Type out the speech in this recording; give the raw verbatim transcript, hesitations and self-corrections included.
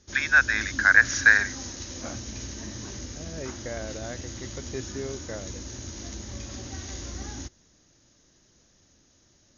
disciplina dele, cara, é sério. Ai, caraca, o que aconteceu, cara?